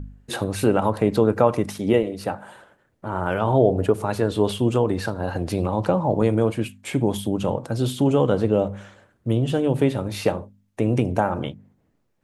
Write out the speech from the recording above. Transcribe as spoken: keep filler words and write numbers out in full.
城市，然后可以坐个高铁体验一下啊。然后我们就发现说苏州离上海很近，然后刚好我也没有去去过苏州，但是苏州的这个名声又非常响，鼎鼎大名。